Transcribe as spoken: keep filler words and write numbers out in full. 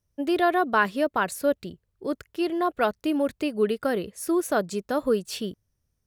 ମନ୍ଦିରର ବାହ୍ୟ ପାର୍ଶ୍ୱଟି ଉତ୍କୀର୍ଣ୍ଣ ପ୍ରତିମୂର୍ତ୍ତିଗୁଡ଼ିକରେ ସୁସଜ୍ଜିତ ହୋଇଛି ।